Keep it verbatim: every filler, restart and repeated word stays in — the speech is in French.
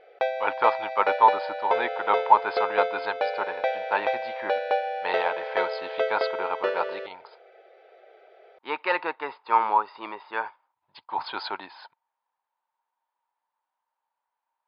Walters n'eut pas le temps de se tourner que l'homme pointait sur lui un deuxième pistolet, d'une taille ridicule, mais à l'effet aussi efficace que le revolver d'Higgins. « J'ai quelques questions, moi aussi, messieurs, » dit Curtius Solis.